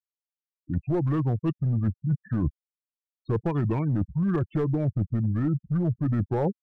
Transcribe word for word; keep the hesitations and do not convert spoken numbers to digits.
Et toi, Blaise, en fait, tu nous expliques que ça paraît dingue, mais plus la cadence est élevée, plus on fait des pas,